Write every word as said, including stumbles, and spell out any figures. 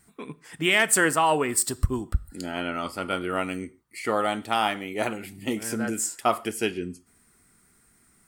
The answer is always to poop. I don't know. Sometimes you're running short on time and you got to make Man, some dis- tough decisions.